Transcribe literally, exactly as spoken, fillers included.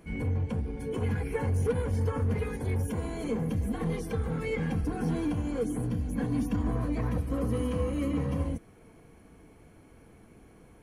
Я хочу, чтобы люди все знали, что я тоже есть, знали, что я тоже есть.